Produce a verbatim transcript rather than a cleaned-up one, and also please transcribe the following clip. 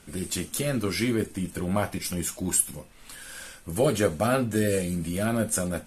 gdje će Ken doživjeti traumatično iskustvo. Vođa bande indijanaca na